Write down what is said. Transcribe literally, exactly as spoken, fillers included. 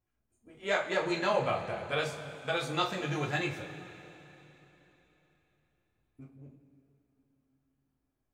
Yeah, yeah, we know about that. That has, that has nothing to do with anything.